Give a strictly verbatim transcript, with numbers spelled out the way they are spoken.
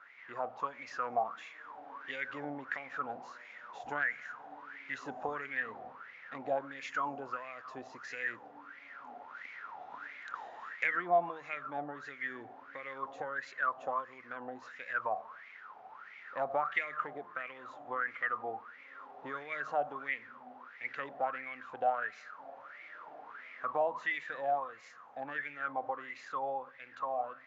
You have taught me so much. You have given me confidence, strength. You supported me and gave me a strong desire to succeed. Everyone will have memories of you, but I will cherish our childhood memories forever. Our backyard cricket battles were incredible. You always had to win and keep batting on for days. I bowled to you for hours, and even though my body is sore and tired,